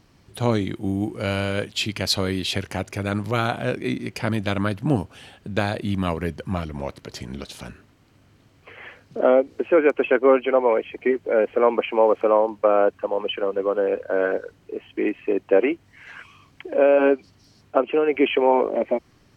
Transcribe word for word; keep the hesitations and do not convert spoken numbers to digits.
تای او چی کسایی شرکت کردن و کمی در مجموع در این مورد معلومات بتین لطفاً. بسیار زیاد تشکر جناب آقای شکیب. سلام به شما و سلام به تمام شنوندگان اسپیس دری. همچنانی که شما